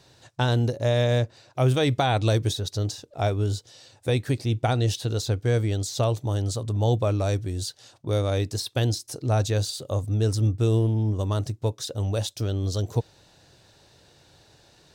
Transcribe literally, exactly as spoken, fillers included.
And uh, I was a very bad library assistant. I was very quickly banished to the Siberian salt mines of the mobile libraries, where I dispensed largesse of Mills and Boon, romantic books and westerns and cook.